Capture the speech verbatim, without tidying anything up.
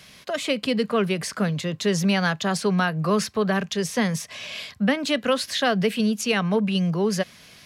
To się kiedykolwiek skończy. Czy zmiana czasu ma gospodarczy sens? Będzie prostsza definicja mobbingu.